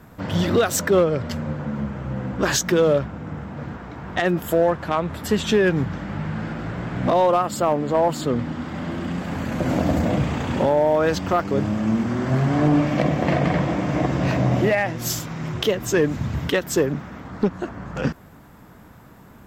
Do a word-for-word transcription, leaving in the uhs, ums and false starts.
Let's go. Let's go. M four competition. Oh, that sounds awesome. Oh, it's crackling. Yes. Gets in. Gets in.